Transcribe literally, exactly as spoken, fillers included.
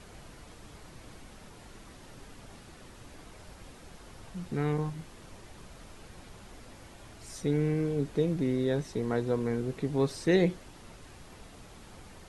Não, sim, entendi, assim, mais ou menos o que você